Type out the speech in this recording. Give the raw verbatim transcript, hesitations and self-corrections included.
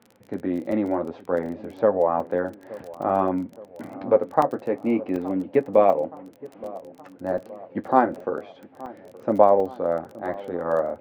It could be any one of the sprays. There's several out there. Um, but the proper technique is when you get the bottle, that you prime it first. Some bottles uh, actually are a